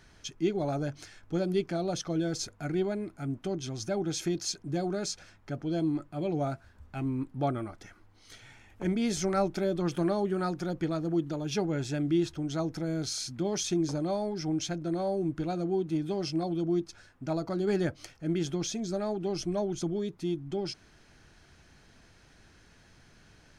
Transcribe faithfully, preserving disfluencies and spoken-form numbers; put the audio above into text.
Igualada, podem dir que les colles arriben amb tots els deures fets, deures que podem avaluar amb bona nota. Hem vist un altre dos de nou i un altre pilar de vuit de les joves. Hem vist uns altres dos cinc de nou, un set de nou, un pilar de vuit i dos nou de vuit de la Colla Vella. Hem vist dos cinc de nou, dos nou de vuit i dos